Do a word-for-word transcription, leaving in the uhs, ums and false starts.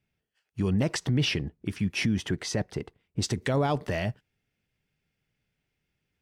Your next mission, if you choose to accept it, is to go out there